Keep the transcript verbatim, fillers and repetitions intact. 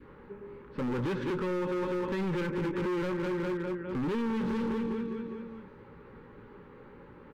some logistical things that have to be cleared up, news